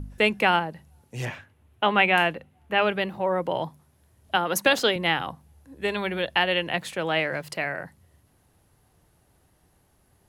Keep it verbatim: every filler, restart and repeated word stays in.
Thank God. Yeah. Oh my God, that would have been horrible, um, especially now. Then it would have added an extra layer of terror.